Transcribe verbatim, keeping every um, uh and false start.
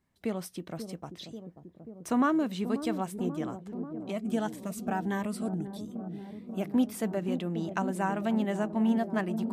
Dospělosti prostě patří. Co máme v životě vlastně dělat? Jak dělat ta správná rozhodnutí? Jak mít sebevědomí, ale zároveň nezapomínat na lidi